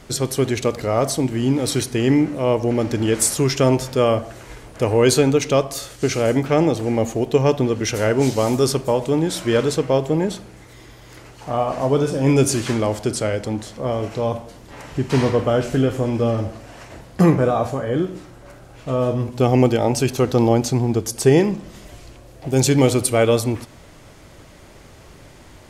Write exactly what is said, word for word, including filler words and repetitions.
Es hat zwar die Stadt Graz und Wien ein System, wo man den Jetzt-Zustand der, der Häuser in der Stadt beschreiben kann, also wo man ein Foto hat und eine Beschreibung, wann das erbaut worden ist, wer das erbaut worden ist. Aber das ändert sich im Laufe der Zeit und da gibt es noch ein paar Beispiele von der, bei der A V L. Da haben wir die Ansicht halt dann neunzehnhundertzehn. Und dann sieht man also zweitausend